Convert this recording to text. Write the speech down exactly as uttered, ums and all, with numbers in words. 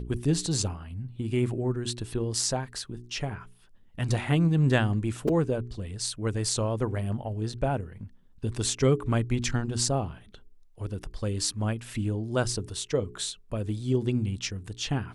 With this design, he gave orders to fill sacks with chaff and to hang them down before that place where they saw the ram always battering, that the stroke might be turned aside, or that the place might feel less of the strokes by the yielding nature of the chaff.